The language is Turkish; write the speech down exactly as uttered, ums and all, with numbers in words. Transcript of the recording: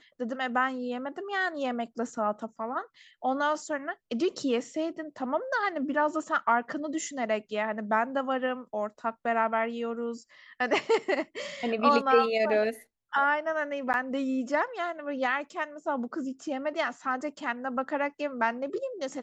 Dedim e ben yiyemedim yani yemekle salata falan. Ondan sonra e diyor ki yeseydin tamam da hani biraz da sen arkanı düşünerek ye. Hani ben de varım, ortak beraber yiyoruz. Hani Hani birlikte ondan sonra yiyoruz. aynen hani ben de yiyeceğim yani böyle yerken mesela bu kız hiç yemedi yani sadece kendine bakarak yem ben ne bileyim diyor